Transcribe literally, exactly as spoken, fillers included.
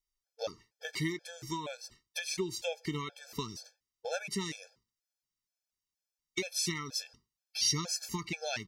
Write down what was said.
Creative Fuzz. Digital stuff can hard to fuzz. Let me tell you. It sounds just fucking like